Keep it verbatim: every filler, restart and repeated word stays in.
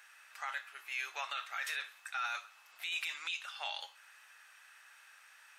product review. Well, not a product. I did a uh, vegan meat haul.